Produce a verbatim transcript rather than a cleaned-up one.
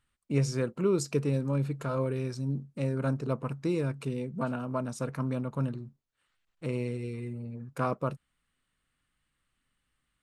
Y ese es el plus, que tienes modificadores en- eh, durante la partida que van a, van a estar cambiando con el, eh, cada partida.